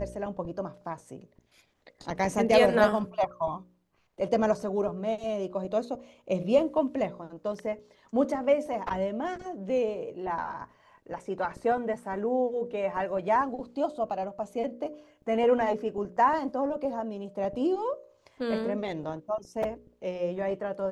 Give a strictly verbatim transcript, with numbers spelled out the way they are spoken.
hacérsela un poquito más fácil. Acá en Santiago Entiendo. es muy complejo. El tema de los seguros médicos y todo eso es bien complejo. Entonces, muchas veces, además de la, la situación de salud, que es algo ya angustioso para los pacientes, tener una dificultad en todo lo que es administrativo mm. es tremendo. Entonces, eh, yo ahí trato de